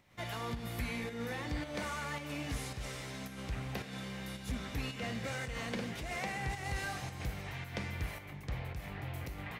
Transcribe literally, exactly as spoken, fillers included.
On fear and lies, to beat and burn and kill.